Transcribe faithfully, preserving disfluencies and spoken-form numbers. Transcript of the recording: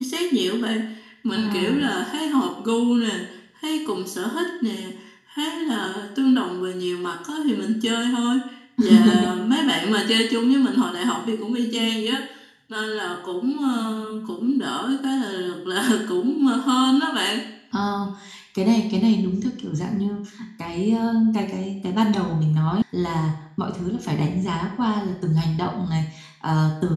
xét nhiều bạn. Mình ừ. kiểu là thấy hợp gu nè, thấy cùng sở thích nè, thấy là tương đồng về nhiều mặt á thì mình chơi thôi. Và mấy bạn mà chơi chung với mình hồi đại học thì cũng y chang vậy á, nên là cũng cũng đỡ cái là được là cũng hơn đó bạn. Ờ, cái này cái này đúng theo kiểu dạng như cái cái cái cái ban đầu mình nói là mọi thứ là phải đánh giá qua là từng hành động này, uh, từ